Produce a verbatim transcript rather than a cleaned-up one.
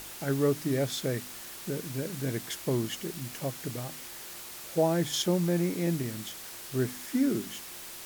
I wrote the essay that, that, that exposed it and talked about why so many Indians refused